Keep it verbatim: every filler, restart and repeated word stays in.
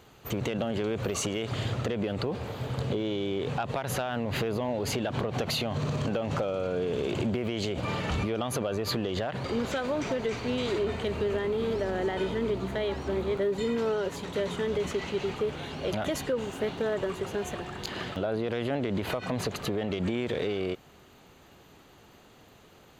Activité dont je vais préciser très bientôt. Et à part ça, nous faisons aussi la protection, donc euh, B V G, violence basée sur les genres. Nous savons que depuis quelques années, la, la région de Difa est plongée dans une situation d'insécurité. Et ah. Qu'est-ce que vous faites dans ce sens-là? La région de Difa, comme ce que tu viens de dire, est